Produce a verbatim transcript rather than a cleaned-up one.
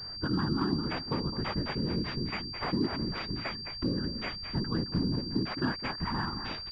but my mind was full of associations, sensations, feelings, and waking, instructed the house.